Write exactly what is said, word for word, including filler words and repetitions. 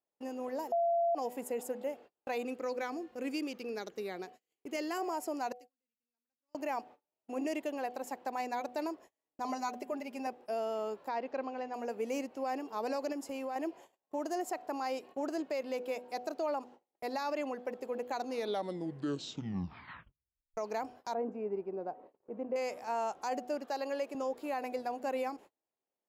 നിന്നുള്ള ഓഫീസേഴ്സിൻ്റെ ട്രെയിനിങ് പ്രോഗ്രാമും review meeting നടത്തുകയാണ്. ഇത് എല്ലാ മാസവും നടത്തിക്കൊണ്ടിരിക്കുന്ന പ്രോഗ്രാം മുന്നൊരുക്കങ്ങൾ എത്ര ശക്തമായി നടത്തണം, നമ്മൾ നടത്തിക്കൊണ്ടിരിക്കുന്ന കാര്യക്രമങ്ങളെ നമ്മൾ വിലയിരുത്തുവാനും അവലോകനം ചെയ്യുവാനും കൂടുതൽ ശക്തമായി കൂടുതൽ പേരിലേക്ക് എത്രത്തോളം എല്ലാവരെയും ഉൾപ്പെടുത്തിക്കൊണ്ട് കടന്നു ചെല്ലാമെന്ന ഉദ്ദേശം പ്രോഗ്രാം അറേഞ്ച് ചെയ്തിരിക്കുന്നത്. ഇതിൻ്റെ അടുത്തൊരു തലങ്ങളിലേക്ക് നോക്കുകയാണെങ്കിൽ നമുക്കറിയാം